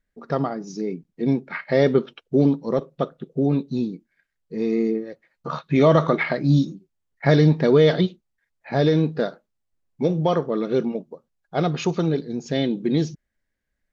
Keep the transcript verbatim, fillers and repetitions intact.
مجتمع ازاي، انت حابب تكون ارادتك تكون ايه، إيه اختيارك الحقيقي. هل انت واعي؟ هل انت مجبر ولا غير مجبر؟ انا بشوف ان الانسان بنسبة